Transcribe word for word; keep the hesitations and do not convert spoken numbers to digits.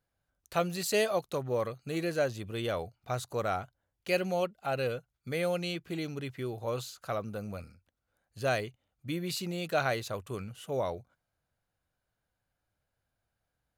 थामजिसे अक्टबर नै रोजा जिब्रै आव भास्करआ केर्म'ड आरो मेय'नि फिल्म रिभिउ ह'स्ट खालामदोंमोन, जाय बिबिसिनि गाहाय सावथुन श'आव